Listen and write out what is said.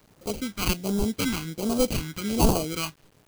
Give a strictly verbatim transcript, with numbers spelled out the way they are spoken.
e si fa abbondantemente novecentomila euro.